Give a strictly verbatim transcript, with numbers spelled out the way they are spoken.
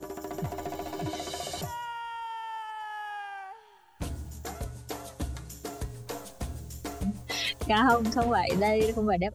Dạ không, không phải, đây không phải đáp